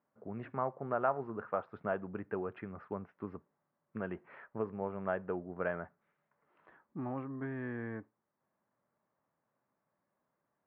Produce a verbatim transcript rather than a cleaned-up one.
клониш малко наляво, за да хващаш най-добрите лъчи на слънцето за, нали, възможно най-дълго време. Може би